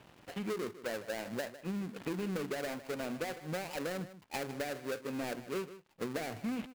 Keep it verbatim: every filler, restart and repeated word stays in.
چی درست کردن و این خیلی نگران کننده است. ما الان از وضعیت نرگس و هیچ